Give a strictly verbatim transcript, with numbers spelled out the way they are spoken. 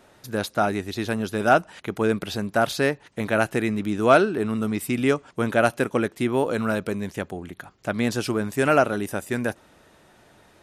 de hasta dieciséis años de edad que pueden presentarse en carácter individual en un domicilio o en carácter colectivo en una dependencia pública. También se subvenciona la realización de